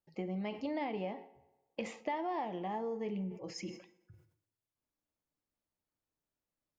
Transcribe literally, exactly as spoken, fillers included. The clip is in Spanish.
de maquinaria estaba al lado del imposible.